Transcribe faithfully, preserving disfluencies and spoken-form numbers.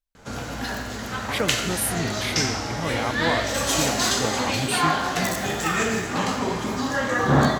圣科斯敏是葡萄牙波尔图区的一个堂区。